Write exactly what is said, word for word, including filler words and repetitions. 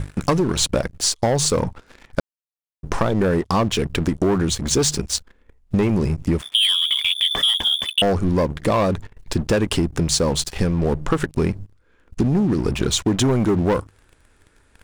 in other respects also as the primary object of the order's existence, namely the of all who loved God to dedicate themselves to him more perfectly, the new religious were doing good work.